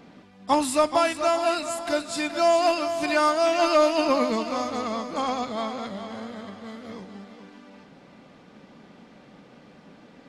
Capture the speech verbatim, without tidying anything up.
الزباين ناس كجرا فريان